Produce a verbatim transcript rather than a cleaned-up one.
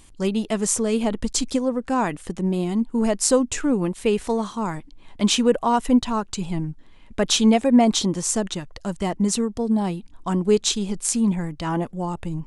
Lady Eversley had a particular regard for the man who had so true and faithful a heart, and she would often talk to him, but she never mentioned the subject of that miserable night on which he had seen her down at Wapping.